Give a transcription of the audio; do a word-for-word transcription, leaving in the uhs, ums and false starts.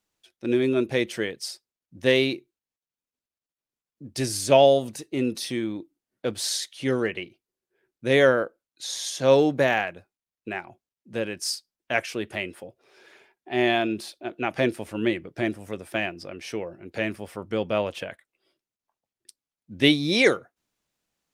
the New England Patriots, they dissolved into obscurity. They are so bad now that it's actually painful. And uh, not painful for me, but painful for the fans, I'm sure, and painful for Bill Belichick. The year